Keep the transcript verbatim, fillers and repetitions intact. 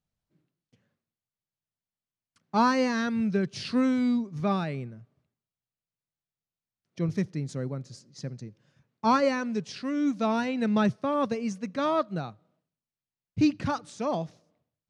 I am the true vine. John fifteen, sorry, one to seventeen. I am the true vine, and my Father is the gardener. He cuts off